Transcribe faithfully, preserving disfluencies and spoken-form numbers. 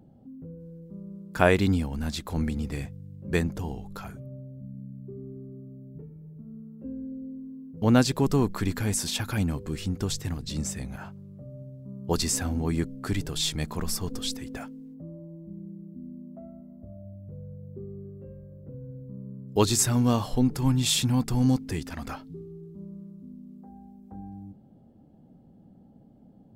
帰りに同じコンビニで弁当を買う。同じことを繰り返す社会の部品としての人生がおじさんをゆっくりと絞め殺そうとしていた。おじさんは本当に死のうと思っていたのだ。